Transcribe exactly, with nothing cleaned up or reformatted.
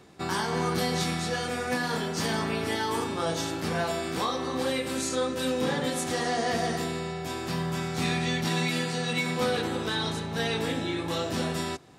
I won't let you turn around and tell me now I'm much too proud. Walk away from something when it's dead. Do, do, do your dirty work, come out to play when you are done.